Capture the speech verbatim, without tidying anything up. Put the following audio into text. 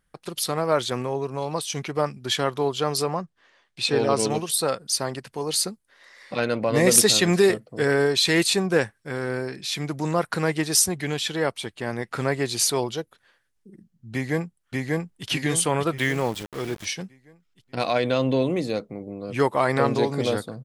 Yaptırıp sana vereceğim ne olur ne olmaz. Çünkü ben dışarıda olacağım zaman bir şey Olur lazım olur. olursa sen gidip alırsın. Aynen, bana da bir Neyse tane şimdi tişört al. e, şey için de e, şimdi bunlar kına gecesini gün aşırı yapacak. Yani kına gecesi olacak. Bir gün, bir gün, iki gün sonra da düğün olacak. Öyle düşün. Ha, aynı anda olmayacak mı bunlar? Yok aynı anda Önce kına olmayacak. sonra.